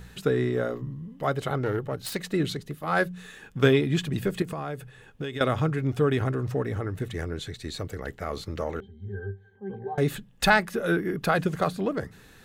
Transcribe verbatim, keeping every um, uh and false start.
They, uh, by the time they're about sixty or sixty-five, they it used to be fifty-five. They get one hundred thirty, one hundred forty, one hundred fifty, one hundred sixty, something like one thousand dollars a year for life tagged, uh, tied to the cost of living.